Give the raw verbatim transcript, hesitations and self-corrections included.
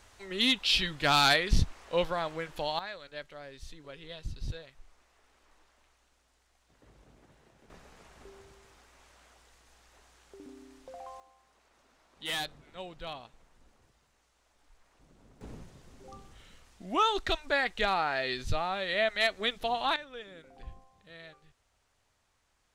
meet you guys over on Windfall Island after I see what he has to say. Yeah, no duh. Welcome back, guys. I am at Windfall Island, and